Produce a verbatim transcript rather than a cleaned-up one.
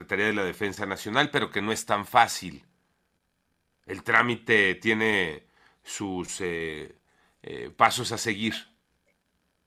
Secretaría de la Defensa Nacional, pero que no es tan fácil. El trámite tiene sus eh, eh, pasos a seguir.